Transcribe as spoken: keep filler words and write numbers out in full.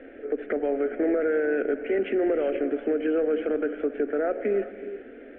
podstawowych. Numer pięć i numer osiem to jest Młodzieżowy Ośrodek Socjoterapii.